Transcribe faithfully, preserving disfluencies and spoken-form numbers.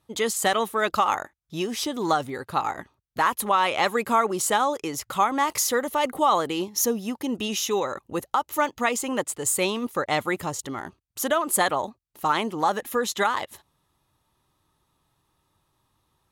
just settle for a car. You should love your car. That's why every car we sell is CarMax certified quality, so you can be sure with upfront pricing that's the same for every customer. So don't settle. Find love at first drive.